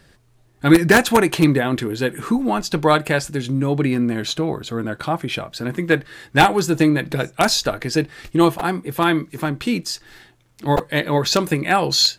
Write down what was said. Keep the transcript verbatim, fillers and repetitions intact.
I mean, that's what it came down to, is that who wants to broadcast that there's nobody in their stores or in their coffee shops? And I think that that was the thing that got us stuck, is that, you know, if I'm if I'm if I'm Pete's or or something else,